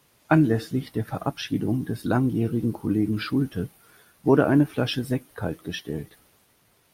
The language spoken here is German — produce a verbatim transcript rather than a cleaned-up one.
Anlässlich der Verabschiedung des langjährigen Kollegen Schulte wurde eine Flasche Sekt kaltgestellt.